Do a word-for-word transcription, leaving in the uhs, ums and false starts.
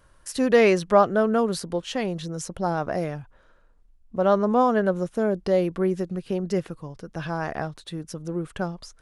Two days brought no noticeable change in the supply of air, but on the morning of the third day breathing became difficult at the high altitudes of the rooftops.